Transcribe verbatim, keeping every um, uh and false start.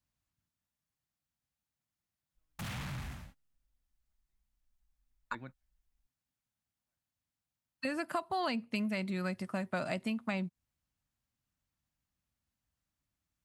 Like what? There's a couple like things I do like to collect, but I think my